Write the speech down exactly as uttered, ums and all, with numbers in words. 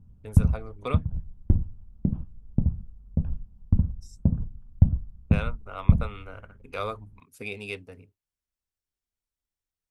ينزل حجم الكرة. فعلا عامة جوابك فاجئني جدا يعني.